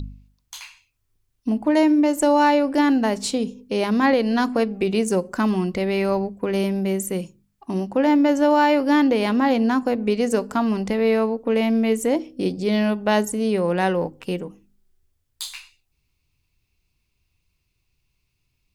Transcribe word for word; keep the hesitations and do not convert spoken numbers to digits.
Mukulembeze wa Uganda ki eyamala ennaku ebbiri zokka mu ntebe y'obukulembeze? Omukulembeze wa Uganda eyamala ennaku ebbiri zokka mu ntebe y'obukulembeze ye General Bazilio Olalo Okello.